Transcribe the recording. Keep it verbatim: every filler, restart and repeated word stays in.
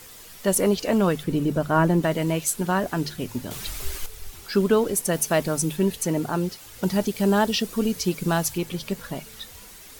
dass er nicht erneut für die Liberalen bei der nächsten Wahl antreten wird. Trudeau ist seit zweitausendfünfzehn im Amt und hat die kanadische Politik maßgeblich geprägt.